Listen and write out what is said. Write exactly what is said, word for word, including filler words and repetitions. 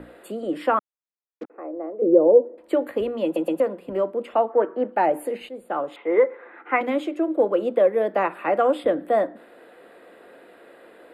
及以上海南旅游就可以免签停留不超过一百四十小时。海南是中国唯一的热带海岛省份。